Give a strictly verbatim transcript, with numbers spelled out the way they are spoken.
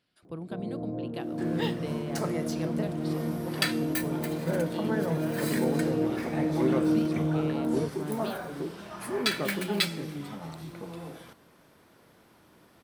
por un camino complicado. De Corría, chica, un poco